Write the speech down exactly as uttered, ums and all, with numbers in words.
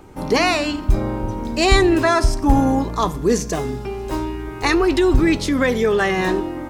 Day in the School of Wisdom. And we do greet you, Radio Land.